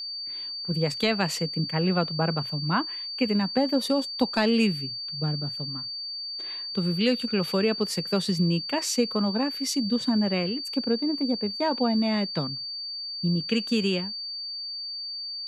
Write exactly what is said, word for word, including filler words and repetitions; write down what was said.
που διασκεύασε την καλύβα του Μπάρμπα Θωμά και την απέδωσε ως το καλύβι του Μπάρμπα Θωμά. Το βιβλίο κυκλοφορεί από τις εκδόσεις Νίκας σε εικονογράφηση Ντούσαν Ρέλιτς και προτείνεται για παιδιά από εννέα ετών. Η μικρή κυρία